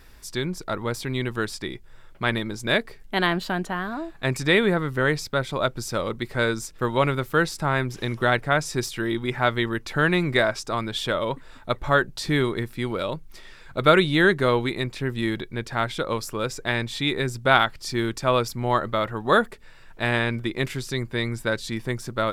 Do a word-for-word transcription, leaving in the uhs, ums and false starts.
Students at Western University. My name is Nick. And I'm Chantal. And today we have a very special episode because for one of the first times in GradCast history, we have a returning guest on the show, a part two, if you will. About a year ago, we interviewed Natasha Osalis, and she is back to tell us more about her work and the interesting things that she thinks about